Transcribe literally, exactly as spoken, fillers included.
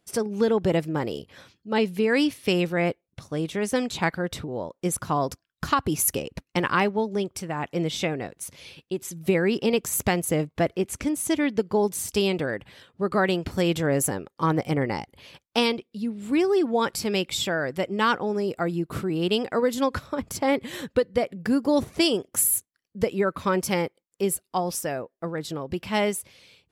just a little bit of money. My very favorite plagiarism checker tool is called Copyscape, and I will link to that in the show notes. It's very inexpensive, but it's considered the gold standard regarding plagiarism on the internet. And you really want to make sure that not only are you creating original content, but that Google thinks that your content is also original, because